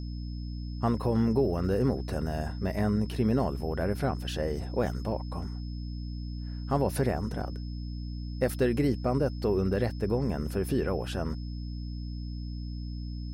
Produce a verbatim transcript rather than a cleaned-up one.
Han kom gående emot henne med en kriminalvårdare framför sig och en bakom. Han var förändrad. Efter gripandet och under rättegången för fyra år sedan